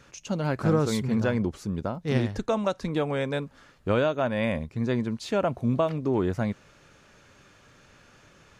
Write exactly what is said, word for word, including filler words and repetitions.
추천을 할 가능성이 그렇습니다. 굉장히 높습니다. 예. 이 특검 같은 경우에는 여야 간에 굉장히 좀 치열한 공방도 예상이